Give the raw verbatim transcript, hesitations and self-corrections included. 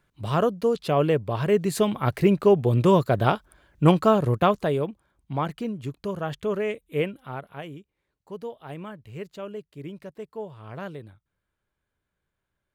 ᱵᱷᱟᱨᱚᱛ ᱫᱚ ᱪᱟᱣᱞᱮ ᱵᱟᱦᱨᱮ ᱫᱤᱥᱚᱢ ᱟᱹᱠᱷᱨᱤᱧ ᱠᱚ ᱵᱚᱱᱫᱚ ᱟᱠᱟᱫᱟ ᱱᱚᱝᱠᱟ ᱨᱚᱴᱟᱣ ᱛᱟᱭᱚᱢ ᱢᱟᱨᱠᱤᱱ ᱡᱩᱠᱛᱚᱨᱟᱥᱴᱨᱚ ᱨᱮ ᱮᱱ ᱟᱨ ᱟᱭ ᱠᱚᱫᱚ ᱟᱭᱢᱟ ᱰᱷᱮᱨ ᱪᱟᱣᱞᱮ ᱠᱤᱨᱤᱧ ᱠᱟᱛᱮ ᱠᱚ ᱦᱟᱦᱟᱲᱟ ᱞᱮᱱᱟ ᱾